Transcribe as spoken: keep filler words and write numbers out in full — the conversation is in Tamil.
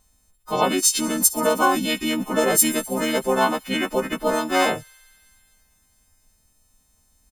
காலேஜ் ஸ்டூடெண்ட்ஸ் கூட வா ஏடிஎம் கூட ரசீதை கூடையில போடாம கீழே போட்டுட்டு போறாங்க.